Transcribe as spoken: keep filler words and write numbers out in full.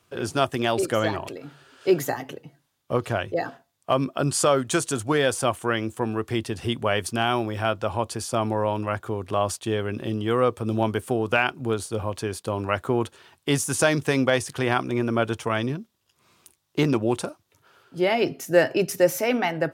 There's nothing else exactly. going on. Exactly. Okay. Yeah. Um, and so just as we're suffering from repeated heat waves now, and we had the hottest summer on record last year in, in Europe, and the one before that was the hottest on record, is the same thing basically happening in the Mediterranean, in the water? Yeah, it's the, it's the same. And the